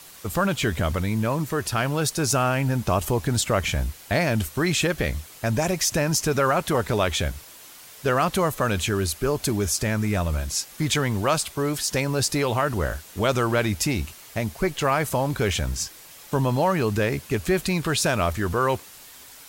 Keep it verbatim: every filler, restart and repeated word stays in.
The furniture company known for timeless design and thoughtful construction and free shipping, and that extends to their outdoor collection. Their outdoor furniture is built to withstand the elements, featuring rust-proof stainless steel hardware, weather-ready teak, and quick-dry foam cushions. For Memorial Day, get fifteen percent off your Burrow